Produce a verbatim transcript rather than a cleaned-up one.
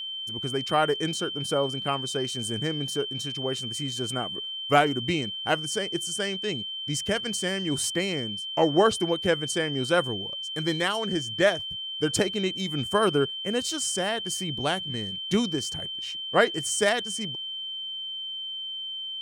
It's because they try to insert themselves in conversations and him in, in situations that he's just not valued to be in. I have the same. It's the same thing. These Kevin Samuels stands are worse than what Kevin Samuels ever was. And then now in his death, they're taking it even further. And it's just sad to see black men do this type of shit, right? It's sad to see